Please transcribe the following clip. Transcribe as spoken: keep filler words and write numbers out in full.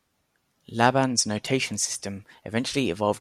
Laban's notation system eventually evolved